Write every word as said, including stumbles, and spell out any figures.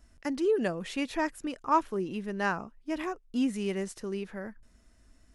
And do you know, she attracts me awfully even now, yet how easy it is to leave her.